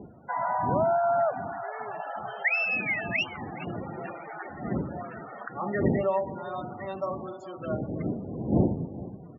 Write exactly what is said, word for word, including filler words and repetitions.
I'm going to get off now and hand over to the